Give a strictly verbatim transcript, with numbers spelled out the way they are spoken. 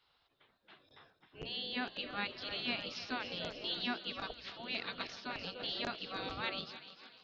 n'iyo ibagiriye isoni, n'iyo ibapfuye agasoni, n'iyo ibababariye